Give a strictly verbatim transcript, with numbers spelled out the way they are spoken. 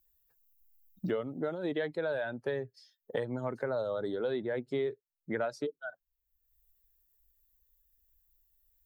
Yo, yo no diría que la de antes es mejor que la de ahora. Yo lo diría que gracias